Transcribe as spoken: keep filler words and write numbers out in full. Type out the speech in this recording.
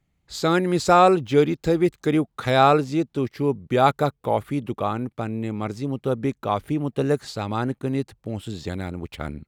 سٲنۍ مثال جٲری تھٲوِتھ کٔرِو خیال زِ تُہۍ چھِو بیٛاکھ اکھ کافی دُکان پنٛنہِ مرضی مُطٲبِق کافی مُتعلق سامان کٕنِتھ پۄنٛسہٕ زینان وٕچھان۔